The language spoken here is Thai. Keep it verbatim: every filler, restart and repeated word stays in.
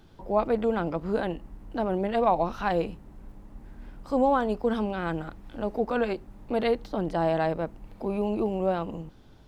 กูว่าไปดูหนังกับเพื่อนแต่มันไม่ได้บอกว่าใครคือเมื่อวานนี้กูทำงานอะแล้วกูก็เลยไม่ได้สนใจอะไรแบบกูยุ่งๆด้วยอะมึง